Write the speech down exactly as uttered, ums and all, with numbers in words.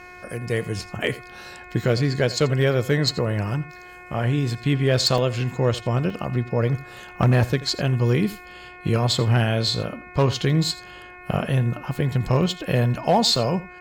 in David's life because he's got so many other things going on. Uh, he's a P B S television correspondent uh, reporting on ethics and belief. He also has uh, postings uh, in Huffington Post, and also